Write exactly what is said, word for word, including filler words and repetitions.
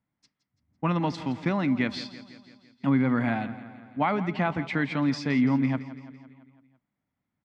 One of the most fulfilling gifts that we've ever had. Why would the Catholic Church only say you only have